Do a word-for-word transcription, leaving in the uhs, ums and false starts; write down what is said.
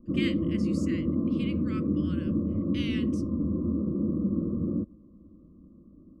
again, as you said, hitting rock bottom, and